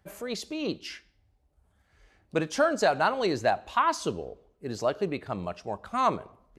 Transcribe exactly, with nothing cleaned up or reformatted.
free speech. But it turns out not only is that possible, it is likely to become much more common.